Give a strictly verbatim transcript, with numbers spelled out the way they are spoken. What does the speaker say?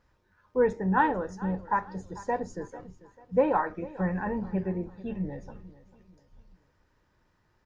Whereas the nihilists may have practiced asceticism, they argued for an uninhibited hedonism.